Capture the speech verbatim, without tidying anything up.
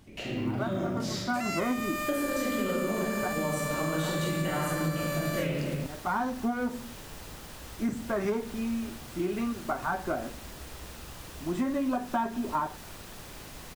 This particular book was published in two thousand fifteen. Nepal को इस तरह की फील्डिंग बढ़ाकर मुझे नहीं लगता कि आप